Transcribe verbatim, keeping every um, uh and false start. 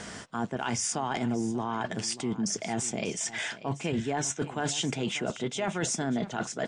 uh, that I saw in a lot of students' essays. Okay, yes, the question takes you up to Jefferson. It talks about